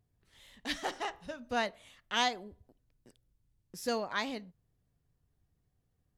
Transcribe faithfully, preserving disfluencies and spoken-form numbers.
But I, so I had